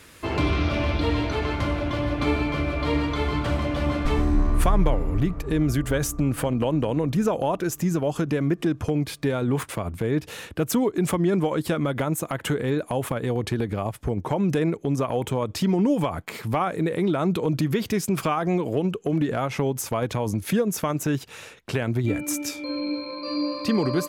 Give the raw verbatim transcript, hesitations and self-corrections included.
Farnborough liegt im Südwesten von London und dieser Ort ist diese Woche der Mittelpunkt der Luftfahrtwelt. Dazu informieren wir euch ja immer ganz aktuell auf aerotelegraph punkt com, denn unser Autor Timo Nowak war in England und die wichtigsten Fragen rund um die Airshow zwanzig vierundzwanzig klären wir jetzt. Timo, du bist